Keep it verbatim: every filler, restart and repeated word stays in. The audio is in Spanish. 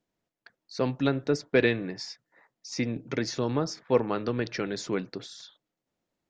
Son plantas perennes, sin rizomas formando mechones sueltos.